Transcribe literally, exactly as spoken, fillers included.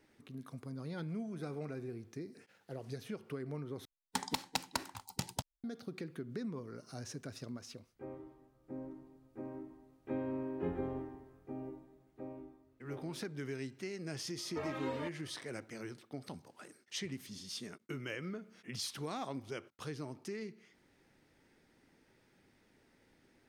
qui ne comprennent rien, nous avons la vérité. Alors bien sûr, toi et moi, nous en sommes... mettre quelques bémols à cette affirmation. Le concept de vérité n'a cessé d'évoluer jusqu'à la période contemporaine. Chez les physiciens eux-mêmes, l'histoire nous a présenté